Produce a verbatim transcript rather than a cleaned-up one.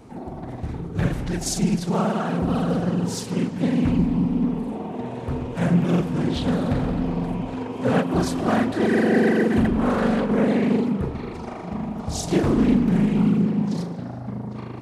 Left its seats while I was sleeping, and the vision that was planted in my brain still remains.